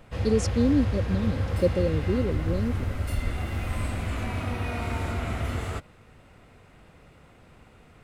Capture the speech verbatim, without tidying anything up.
It is screaming at night, but they are really lively.